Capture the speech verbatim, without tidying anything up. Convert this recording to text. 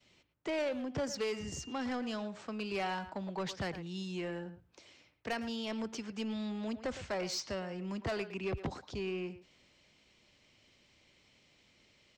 ter muitas vezes uma reunião familiar como gostaria. Para mim é motivo de muita festa e muita alegria, porque